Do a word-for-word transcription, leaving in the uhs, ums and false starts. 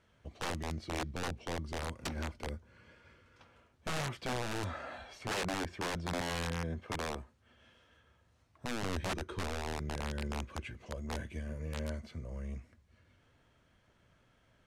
a plug-in, so the bulb plugs out, and you have to you have to uh, thread your threads in there and put a oh, hit the coil in there and then put your plug back in. Yeah, it's annoying.